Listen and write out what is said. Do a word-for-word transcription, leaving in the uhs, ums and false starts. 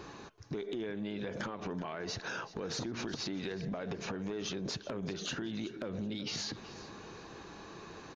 The Ionita Compromise was superseded by the provisions of the Treaty of Nice.